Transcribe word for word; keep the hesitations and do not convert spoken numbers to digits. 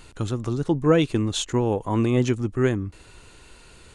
because of the little break in the straw on the edge of the brim.